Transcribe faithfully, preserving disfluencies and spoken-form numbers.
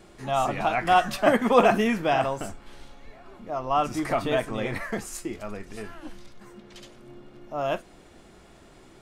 No, See not, not during one of these battles. Got a lot of Just people come chasing back later. See how they did. Oh, that's